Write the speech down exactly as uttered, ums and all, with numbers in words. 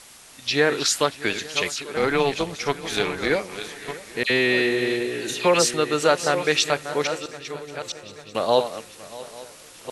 ciğer ıslak gözükecek. Öyle oldu mu çok güzel oluyor. Ee, sonrasında da zaten beş dakika boş alt